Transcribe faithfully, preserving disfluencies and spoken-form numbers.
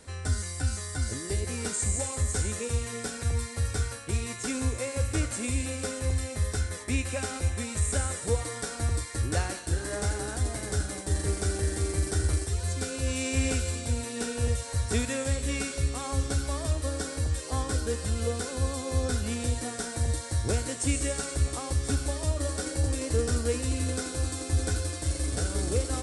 Ladies once again, did you everything become with someone like that? Take me to the wedding of the moment of the glory night, when the children of tomorrow will reign. When